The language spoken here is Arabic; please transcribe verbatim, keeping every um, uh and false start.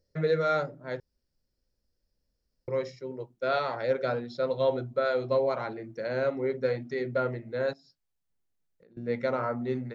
هيعمل ايه بقى؟ هيروح الشغل بتاع، هيرجع للسان غامض بقى، ويدور على الانتقام، ويبدأ ينتقم بقى من الناس اللي كانوا عاملين